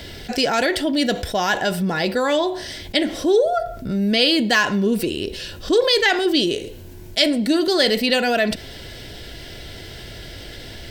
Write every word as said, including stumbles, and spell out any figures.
The Otter told me the plot of My Girl, and who made that movie? Who made that movie? And Google it if you don't know what I'm talking about.